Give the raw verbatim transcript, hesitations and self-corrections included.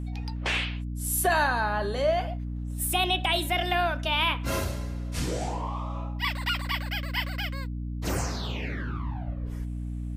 साले सैनिटाइजर लो क्या?